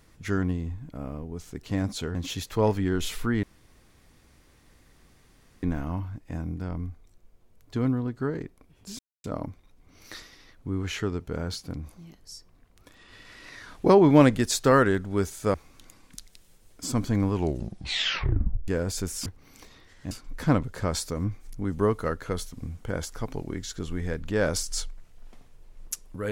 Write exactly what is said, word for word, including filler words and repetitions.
journey uh, with the cancer, and she's twelve years free now, and um, doing really great. So we wish her the best. And yes. Well, we want to get started with uh, something a little, yes, it's, it's kind of a custom. We broke our custom past couple of weeks because we had guests.